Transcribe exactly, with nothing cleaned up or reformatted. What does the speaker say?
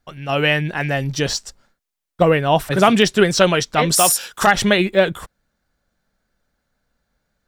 knowing and then just going off, because I'm just doing so much dumb it's... stuff. Crash mate. Uh,